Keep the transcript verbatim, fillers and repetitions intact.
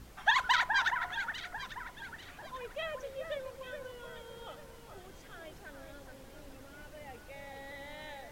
โอ้ยแกฉันดีใจมากๆเลยอ่ะผู้ชายฉันน่ะมันดีมากเลยอ่ะแก